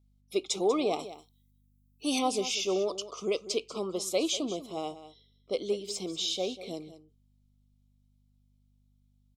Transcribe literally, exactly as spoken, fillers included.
Victoria. He has a short, cryptic conversation with her that leaves him shaken.